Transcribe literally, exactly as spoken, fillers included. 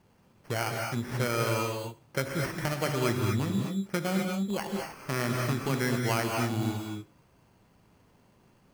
Yeah, and so this is kind of like a reunion for them? Yes. And I'm wondering why you